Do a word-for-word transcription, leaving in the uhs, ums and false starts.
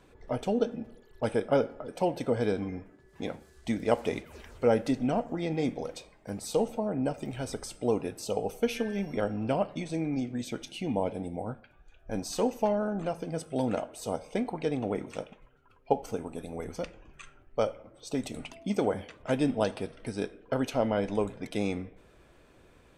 I told it, like I, I, I told it to go ahead and, you know, do the update, but I did not re-enable it. And so far, nothing has exploded. So officially, we are not using the Research Q mod anymore. And so far, nothing has blown up. So I think we're getting away with it. Hopefully, we're getting away with it. But stay tuned. Either way, I didn't like it because it every time I loaded the game,